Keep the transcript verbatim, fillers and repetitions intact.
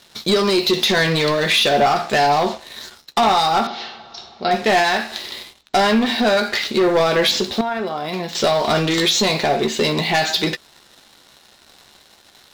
you'll need to turn your shutoff valve off, like that. Unhook your water supply line. It's all under your sink, obviously, and it has to be